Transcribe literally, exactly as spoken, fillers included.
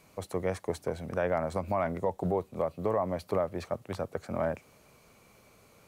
ostukeskustes, mida iganes, noh, ma olengi kokku puutunud, vaatan, turvamees tuleb, viskatakse no veel.